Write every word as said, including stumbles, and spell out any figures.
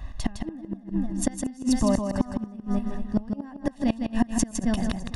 Turn them, says Boy calmly, blowing out the flame of her silver candle.